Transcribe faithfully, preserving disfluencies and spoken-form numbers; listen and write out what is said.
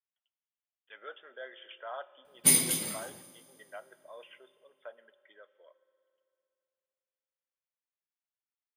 Der württembergische Staat ging jedoch recht bald gegen den Landesausschuss und seine Mitglieder vor.